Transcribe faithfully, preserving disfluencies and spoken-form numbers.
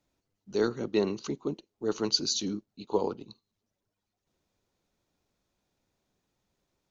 There have been frequent references to equality.